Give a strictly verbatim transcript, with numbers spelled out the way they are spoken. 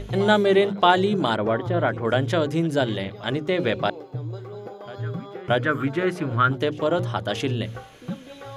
तेन्ना मेरेन पाली मारवाडच्या राठोडांच्या अधीन जाल्लें आनी ते वेपारी राजा विजय सिंहान तें परत हाताशिल्लें.